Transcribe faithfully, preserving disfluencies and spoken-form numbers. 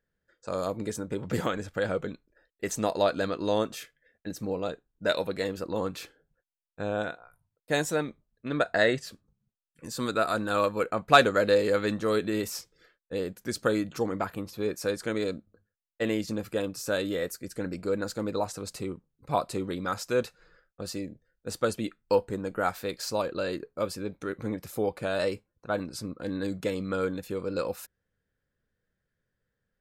So I'm guessing the people behind this are probably hoping it's not like them at launch, and it's more like their other games at launch. Uh, okay, so then number eight is something that I know I've, I've played already. I've enjoyed this. It, this probably drew me back into it, so it's going to be a, an easy enough game to say, yeah, it's it's going to be good, and that's going to be The Last of Us two Part two Remastered. Obviously, they're supposed to be up in the graphics slightly. Obviously, they're bringing it to four K. They've added some a new game mode and a few other little